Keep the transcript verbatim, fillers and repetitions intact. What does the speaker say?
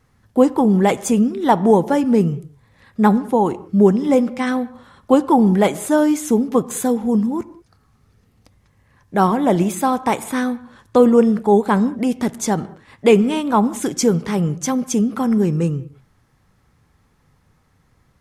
cuối cùng lại chính là bủa vây mình. Nóng vội muốn lên cao, cuối cùng lại rơi xuống vực sâu hun hút. Đó là lý do tại sao tôi luôn cố gắng đi thật chậm để nghe ngóng sự trưởng thành trong chính con người mình.